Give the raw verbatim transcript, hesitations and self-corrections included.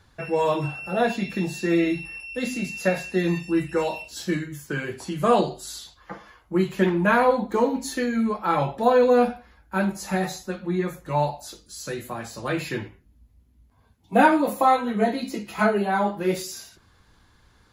One, and as you can see, this is testing. We've got two hundred thirty volts. We can now go to our boiler and test that we have got safe isolation. Now we're finally ready to carry out this